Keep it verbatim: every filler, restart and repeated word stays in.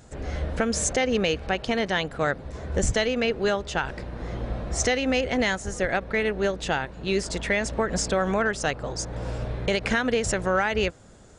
From SteadyMate by Kennadyne Corp, the SteadyMate Wheel Chock. SteadyMate announces their upgraded wheel chock used to transport and store motorcycles. It accommodates a variety of